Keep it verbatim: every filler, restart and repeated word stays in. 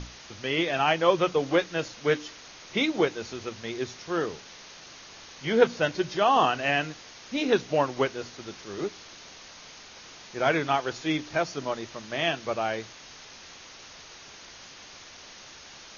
of me, and I know that the witness which he witnesses of me is true. You have sent to John, and he has borne witness to the truth. Yet I do not receive testimony from man, but I